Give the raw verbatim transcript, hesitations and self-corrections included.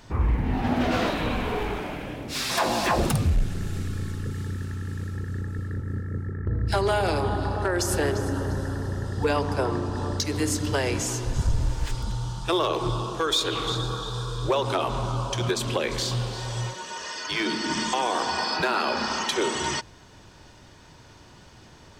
Hello, person. Welcome to this place. Hello, person. Welcome to this place. You are now tuned